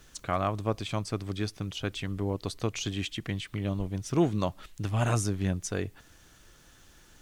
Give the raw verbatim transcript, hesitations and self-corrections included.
skala. W dwa tysiące dwudziestym trzecim było to sto trzydzieści pięć milionów, więc równo dwa razy więcej.